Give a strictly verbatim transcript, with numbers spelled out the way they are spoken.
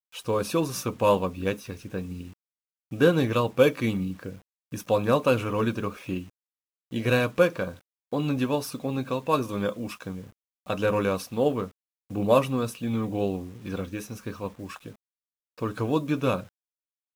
что осел засыпал в объятиях Титании. Дэн играл Пека и Ника, исполнял также роли трех фей. Играя Пека, он надевал суконный колпак с двумя ушками, а для роли основы – бумажную ослиную голову из рождественской хлопушки. Только вот беда.